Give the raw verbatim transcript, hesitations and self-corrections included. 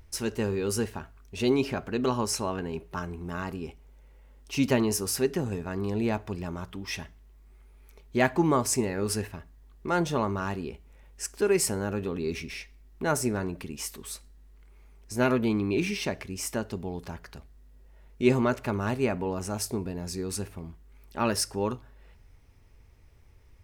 svätého Jozefa, ženicha preblahoslavenej Panny Márie. Čítanie zo svätého Evanjelia podľa Matúša. Jakub mal syna Jozefa, manžela Márie, z ktorej sa narodil Ježiš, nazývaný Kristus. S narodením Ježiša Krista to bolo takto. Jeho matka Mária bola zasnúbená s Jozefom, ale skôr